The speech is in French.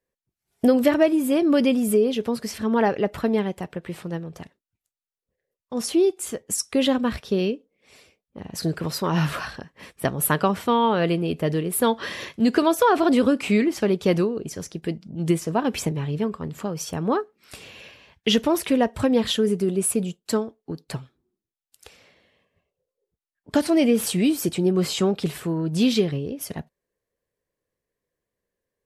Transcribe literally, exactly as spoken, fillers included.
Donc verbaliser, modéliser, je pense que c'est vraiment la, la première étape la plus fondamentale. Ensuite, ce que j'ai remarqué, parce que nous commençons à avoir, nous avons cinq enfants, l'aîné est adolescent, nous commençons à avoir du recul sur les cadeaux et sur ce qui peut nous décevoir, et puis ça m'est arrivé encore une fois aussi à moi. Je pense que la première chose est de laisser du temps au temps. Quand on est déçu, c'est une émotion qu'il faut digérer, cela